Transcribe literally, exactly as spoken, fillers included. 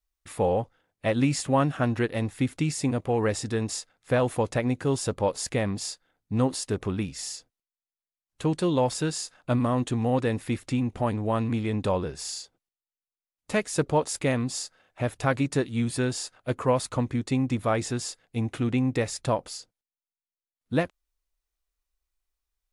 four. At least one hundred fifty Singapore residents fell for technical support scams, notes the police. Total losses amount to more than fifteen point one million dollars. Tech support scams have targeted users across computing devices, including desktops, laptops,